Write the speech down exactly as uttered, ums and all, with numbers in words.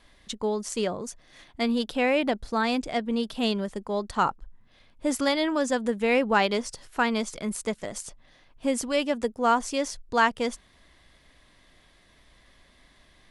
gold seals, and he carried a pliant ebony cane with a gold top. His linen was of the very whitest, finest, and stiffest, his wig of the glossiest, blackest.